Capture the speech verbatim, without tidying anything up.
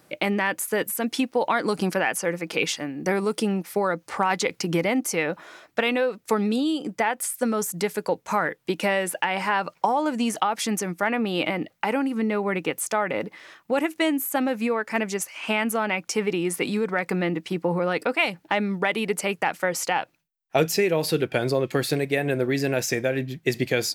And that's that some people aren't looking for that certification. They're looking for a project to get into. But I know for me, that's the most difficult part because I have all of these options in front of me and I don't even know where to get started. What have been some of your kind of just hands-on activities that you would recommend to people who are like, okay, I'm ready to take that first step? I would say it also depends on the person again. And the reason I say that is because